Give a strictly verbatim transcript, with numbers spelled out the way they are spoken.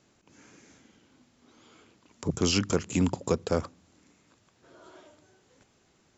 покажи картинку кота